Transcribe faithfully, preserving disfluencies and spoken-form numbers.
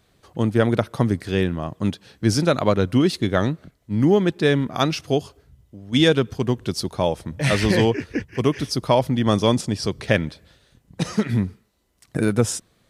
Und wir haben gedacht, komm, wir grillen mal. Und wir sind dann aber da durchgegangen, nur mit dem Anspruch, weirde Produkte zu kaufen. Also so Produkte zu kaufen, die man sonst nicht so kennt. Das